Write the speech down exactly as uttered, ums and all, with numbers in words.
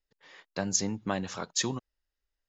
Dann sind meine Fraktion